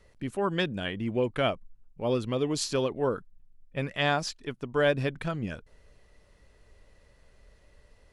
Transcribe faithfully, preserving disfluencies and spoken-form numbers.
Before midnight he woke up, while his mother was still at work, and asked if the bread had come yet.